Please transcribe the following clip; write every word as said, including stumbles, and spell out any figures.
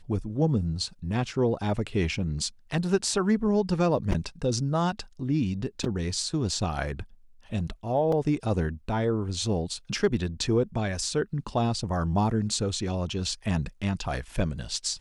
with woman's natural avocations, and that cerebral development does not lead to race suicide, and all the other dire results attributed to it by a certain class of our modern sociologists and anti-feminists.